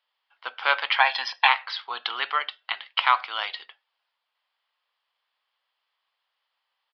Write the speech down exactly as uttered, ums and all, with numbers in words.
The perpetrator's acts were deliberate and calculated.